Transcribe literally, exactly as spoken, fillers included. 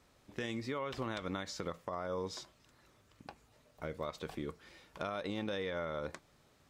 things. You always want to have a nice set of files. I've lost a few. Uh, and a uh,